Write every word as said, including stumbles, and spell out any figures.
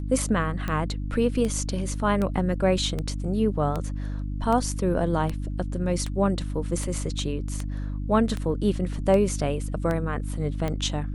This man had, previous to his final emigration to the New World, passed through a life of the most wonderful vicissitudes, wonderful even for those days of romance and adventure.